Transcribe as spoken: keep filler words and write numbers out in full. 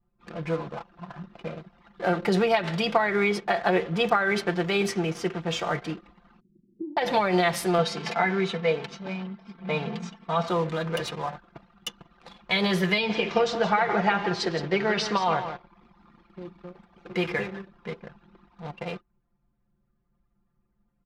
a dribble drop. Okay. Because uh, we have deep arteries, uh, uh, deep arteries, but the veins can be superficial or deep. That's more anastomosis, arteries or veins? Veins. Veins. Also a blood reservoir. And as the veins get closer to the heart, what happens to them? Bigger or smaller? Bigger. Bigger. Okay.